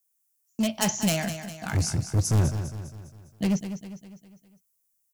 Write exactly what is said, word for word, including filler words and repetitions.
A snare. Sorry. What's, what's that? Like a, like a, like a, like a, like a,